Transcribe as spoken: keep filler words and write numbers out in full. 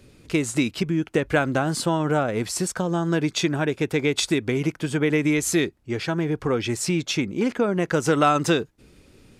Merkezli iki büyük depremden sonra evsiz kalanlar için harekete geçti. Beylikdüzü Belediyesi yaşam evi projesi için ilk örnek hazırlandı.